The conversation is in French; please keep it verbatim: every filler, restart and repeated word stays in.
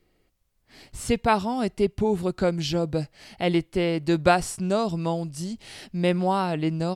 Ses parents étaient pauvres comme Job. Elle était de basse Normandie, mais moi, les Normands,